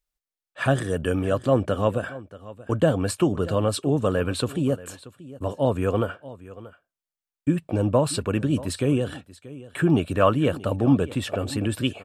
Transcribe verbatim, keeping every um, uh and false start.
Herredømme i Atlanterhavet, og dermed Storbritannias overlevelse og frihet, var avgjørende. Uten en base på de britiske øyer kunne ikke de allierte ha bombet Tysklands industri.